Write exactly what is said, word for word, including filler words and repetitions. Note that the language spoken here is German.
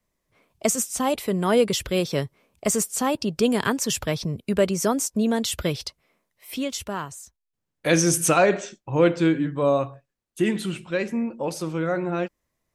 Es ist Zeit für neue Gespräche. Es ist Zeit, die Dinge anzusprechen, über die sonst niemand spricht. Viel Spaß! Es ist Zeit, heute über Themen zu sprechen aus der Vergangenheit.